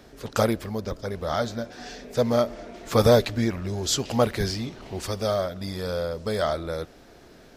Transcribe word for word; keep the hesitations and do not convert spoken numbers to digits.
في القريب في المدة القريبة عاجلة. ثم فضاء كبير اللي هو سوق مركزي وفضاء لبيع